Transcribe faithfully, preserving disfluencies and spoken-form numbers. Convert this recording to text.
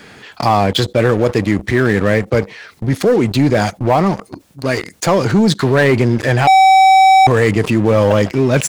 uh, just better at what they do, period, right? But before we do that, why don't, like, tell who's Greg and, and how Greg, if you will, like, let's